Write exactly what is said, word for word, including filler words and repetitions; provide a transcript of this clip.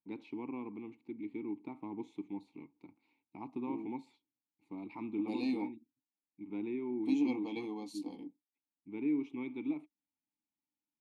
جاتش بره، ربنا مش كاتب لي خير وبتاع، فهبص في مصر وبتاع. قعدت ادور في مم. مصر، فالحمد لله برضه فاليو يعني فاليو مفيش ويتر غير فاليو وشنايدر بس تقريبا. فاليو وشنايدر لا